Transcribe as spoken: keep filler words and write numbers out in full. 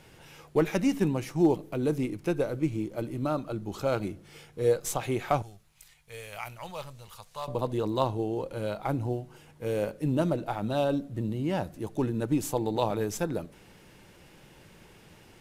والحديث المشهور الذي ابتدأ به الإمام البخاري صحيحه عن عمر بن الخطاب رضي الله عنه: إنما الأعمال بالنيات. يقول النبي صلى الله عليه وسلم: